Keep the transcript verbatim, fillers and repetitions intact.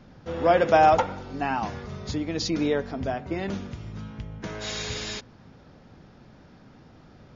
right about now. So you're going to see the air come back in.